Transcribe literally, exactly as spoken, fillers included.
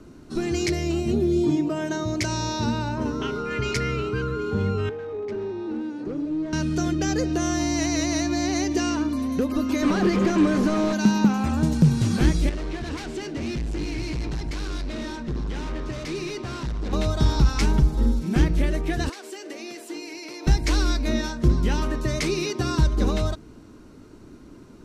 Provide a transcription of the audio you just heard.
अपनी नहीं बनाउंदा अपनी नहीं दुनिया तो डरदा ऐ वे जा डुब के मर कमजोरा मैं खिड़खिड़ हसदी सी मैं खा गया यार तेरी दा थोरा मैं खिड़खिड़ हसदी सी मैं खा गया याद तेरी दा